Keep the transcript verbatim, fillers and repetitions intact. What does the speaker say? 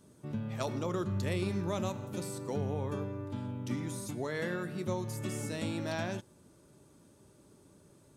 Help Notre Dame run up the score. Do you swear he votes the same as